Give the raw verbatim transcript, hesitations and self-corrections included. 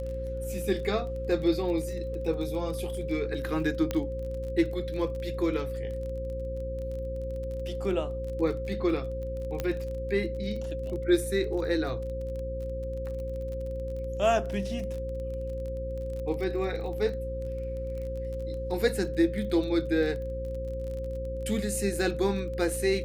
Si c'est le cas, t'as besoin aussi, t'as besoin surtout de El Grande Toto. Écoute-moi Piccola, frère. Piccola. Ouais, Piccola. En fait, P I C O L A. Ah, petite. En fait, ouais, en fait... En fait, ça débute en mode... Euh, tous ces albums passés